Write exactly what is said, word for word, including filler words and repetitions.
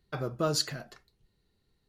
have a buzz cut.